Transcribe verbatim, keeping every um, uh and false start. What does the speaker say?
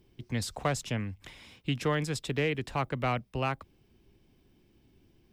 Weakness question. He joins us today to talk about Black